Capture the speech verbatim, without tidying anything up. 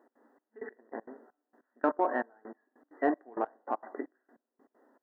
This contains Singapore Airlines and Polar Antarctics.